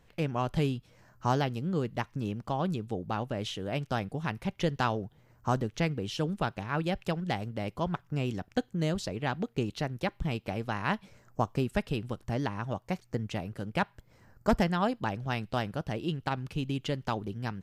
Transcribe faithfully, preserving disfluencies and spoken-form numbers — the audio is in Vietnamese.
em rờ tê. Họ là những người đặc nhiệm có nhiệm vụ bảo vệ sự an toàn của hành khách trên tàu. Họ được trang bị súng và cả áo giáp chống đạn để có mặt ngay lập tức nếu xảy ra bất kỳ tranh chấp hay cãi vã, hoặc khi phát hiện vật thể lạ hoặc các tình trạng khẩn cấp. Có thể nói bạn hoàn toàn có thể yên tâm khi đi trên tàu điện ngầm